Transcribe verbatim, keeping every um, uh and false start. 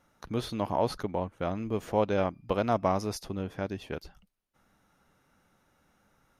müssen noch ausgebaut werden, bevor der Brenner-Basistunnel fertig wird.